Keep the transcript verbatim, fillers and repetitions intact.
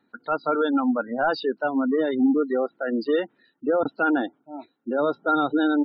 अठरा survey number ह्या शेतामध्ये हिंदू देवस्थानचे देवस्थान आहे. देवस्थान असल्यानंतर